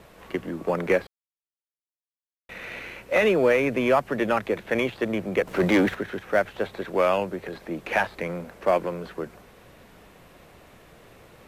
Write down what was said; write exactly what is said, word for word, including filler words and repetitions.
give you one guess. Anyway, the opera did not get finished, didn't even get produced, which was perhaps just as well, because the casting problems would